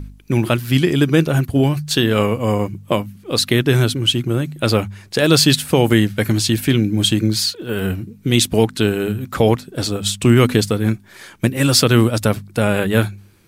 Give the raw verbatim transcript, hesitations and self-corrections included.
nogle ret vilde elementer, han bruger til at, at, at, at skabe den her musik med, ikke? Altså, til allersidst får vi, hvad kan man sige, filmmusikkens øh, mest brugte kort, altså strygeorkestret ind. Men ellers så er det jo, altså, der, der, ja,